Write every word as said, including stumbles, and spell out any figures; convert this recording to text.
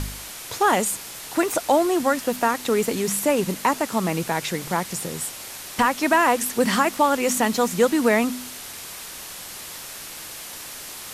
Plus, Quince only works with factories that use safe and ethical manufacturing practices. Pack your bags with high-quality essentials you'll be wearing